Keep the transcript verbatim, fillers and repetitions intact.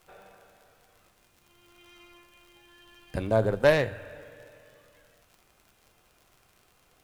धंधा करता है,